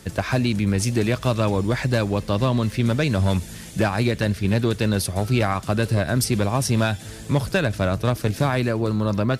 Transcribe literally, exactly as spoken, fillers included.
التحلي بمزيد اليقظة والوحدة والتضامن فيما بينهم، داعية في ندوة صحفية عقدتها أمس بالعاصمة مختلف الأطراف الفاعلة والمنظمات